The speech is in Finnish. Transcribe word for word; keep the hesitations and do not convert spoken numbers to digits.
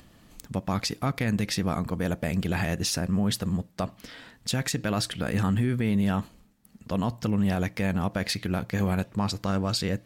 vapaaksi agentiksi vai onko vielä penkillä heetissä, en muista, mutta Jaxi pelasi kyllä ihan hyvin ja ton ottelun jälkeen Apexi kyllä kehui hänet maasta taivaasiin, että